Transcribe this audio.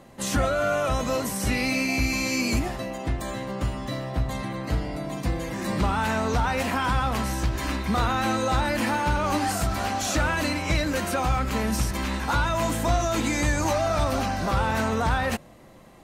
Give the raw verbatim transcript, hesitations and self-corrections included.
Troubled sea, my lighthouse, my lighthouse, shining in the darkness, I will follow you, oh, my lighthouse.